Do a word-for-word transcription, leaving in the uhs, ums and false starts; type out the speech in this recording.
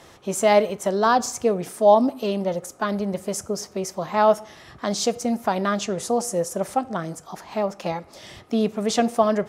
He said it's a large-scale reform aimed at expanding the fiscal space for health and shifting financial resources to the front lines of healthcare. The Provision Fund